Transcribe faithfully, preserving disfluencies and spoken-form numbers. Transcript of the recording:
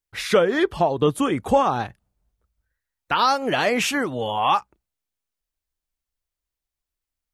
谁跑得最快？当然是我。